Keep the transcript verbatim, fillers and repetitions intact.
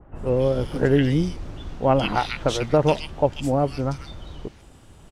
oo ku xiriiriyay walaha sabcidaro qof muwaadina